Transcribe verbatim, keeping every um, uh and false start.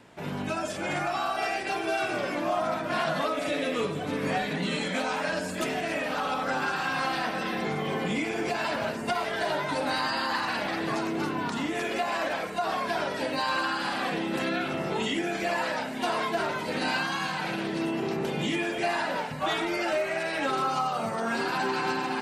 Cause we're all in the mood for a mountains in the mood. And you got us feeling alright. You got us fucked up tonight. You got us fucked up tonight. You got us fucked up tonight. You got us feeling alright.